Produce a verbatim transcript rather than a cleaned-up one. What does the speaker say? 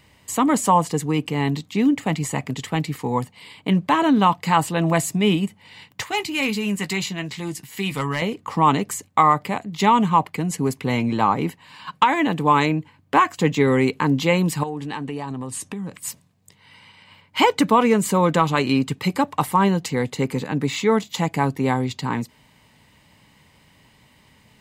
Summer Solstice Weekend, June twenty-second to twenty-fourth, in Ballinlough Castle in Westmeath. twenty eighteen's edition includes Fever Ray, Chronics, Arca, John Hopkins, who is playing live, Iron and Wine, Baxter Jury and James Holden and the Animal Spirits. Head to body and soul dot I E to pick up a final tier ticket and be sure to check out the Irish Times.